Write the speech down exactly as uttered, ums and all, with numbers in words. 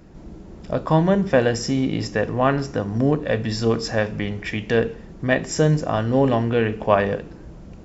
a common fallacy is that once the mood episodes have been treated medicines are no longer required